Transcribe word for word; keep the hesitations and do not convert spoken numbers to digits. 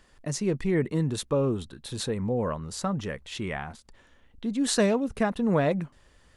As he appeared indisposed to say more on the subject, she asked, "Did you sail with Captain Wegg?"